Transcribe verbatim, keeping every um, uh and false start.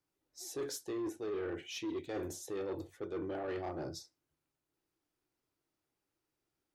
Six days later she again sailed for the Marianas.